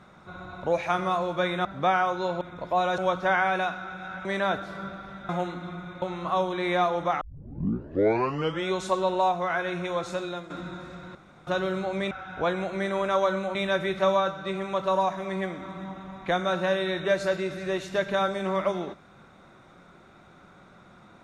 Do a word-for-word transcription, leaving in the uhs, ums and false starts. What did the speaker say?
رحماء بين بعضهم. وقال وتعالى المؤمنات هم هم أولياء بعض. قال النبي صلى الله عليه وسلم مثل المؤمن والمؤمنون والمؤمنين في توادهم وتراحمهم كمثل الجسد إذا اشتكى منه عضو